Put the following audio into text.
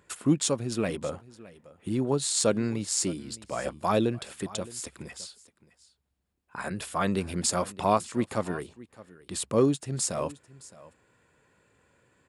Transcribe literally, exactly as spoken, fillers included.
fruits of his labor, he was suddenly seized by a violent fit of sickness, and finding himself past recovery, disposed himself